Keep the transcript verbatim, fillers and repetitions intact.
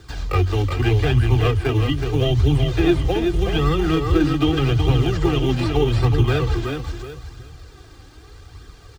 Dans tous les cas, il faudra faire vite pour en profiter. Franck Brulin, le président de la Croix-Rouge de l'arrondissement de Saint-Omer,